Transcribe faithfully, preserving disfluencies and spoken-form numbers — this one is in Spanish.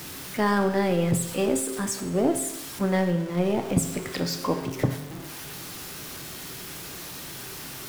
Cada una de ellas es, a su vez, una binaria espectroscópica.